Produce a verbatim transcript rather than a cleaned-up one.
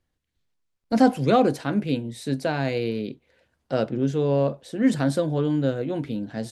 那它主要的产品是在呃，比如说是日常生活中的用品，还是